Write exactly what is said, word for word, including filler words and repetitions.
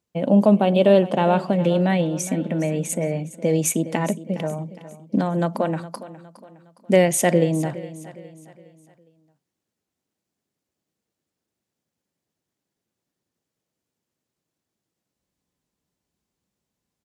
Eh, un compañero del trabajo en Lima y siempre me dice de, de visitar, pero no, no conozco. Debe ser lindo.